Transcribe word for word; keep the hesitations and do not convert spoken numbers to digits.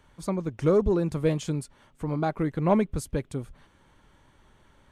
some of the global interventions from a macroeconomic perspective.